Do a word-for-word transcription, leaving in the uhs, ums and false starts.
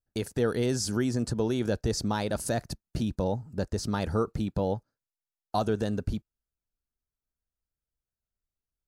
if there is reason to believe that this might affect people, that this might hurt people other than the people